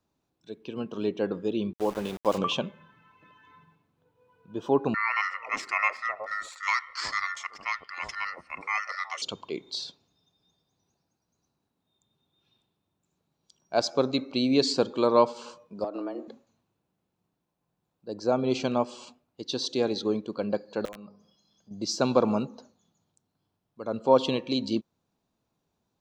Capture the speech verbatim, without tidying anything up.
Recruitment related very important information. Before to last updates. As per the previous circular of government, the examination of H S T R is going to conducted on December month, but unfortunately G